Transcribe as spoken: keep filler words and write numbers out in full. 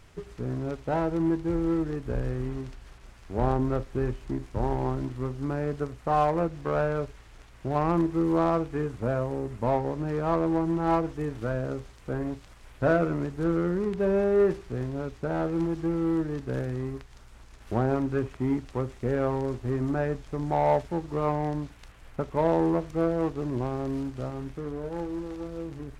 In a thousand Missouri days, one the fishing point was made of solid brass. One grew out at his elbow and the other one out at his ass. Sing ta-da-me-doory day, sing a ta-da-me-doory day. When the sheep was killed, he made some awful groans. Took all the girls in London to roll away his